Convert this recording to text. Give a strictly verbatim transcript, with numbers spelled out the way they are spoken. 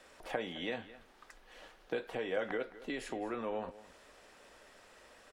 teie. Det teier godt i solen nå.